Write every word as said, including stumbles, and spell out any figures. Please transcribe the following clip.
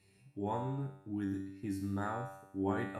one with his mouth wide